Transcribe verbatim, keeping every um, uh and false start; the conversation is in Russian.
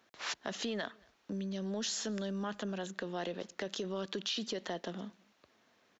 афина у меня муж со мной матом разговаривает как его отучить от этого